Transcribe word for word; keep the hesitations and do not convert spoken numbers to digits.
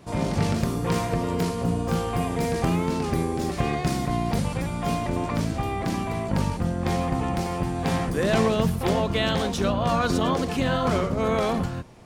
There are four-gallon jars on the counter.